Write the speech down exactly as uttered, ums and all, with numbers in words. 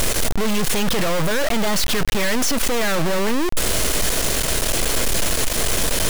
Will you think it over and ask your parents if they are willing?